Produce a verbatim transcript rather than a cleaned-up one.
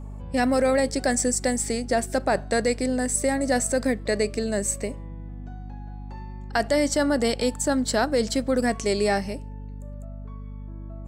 ह्या मुरवड्याची कन्सिस्टन्सी जास्त पातळ देखील नसते आणि जास्त घट्ट देखील नसते। आता ह्याच्यामध्ये एक चमचा वेलची पूड घातलेली आहे।